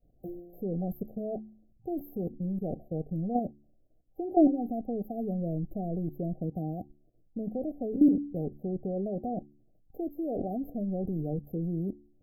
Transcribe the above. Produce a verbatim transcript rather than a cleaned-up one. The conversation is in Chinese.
去莫斯科，对此应有何评论？中共外交部发言人赵立坚回答，美国的回应有诸多漏洞，这届完全有理由质疑。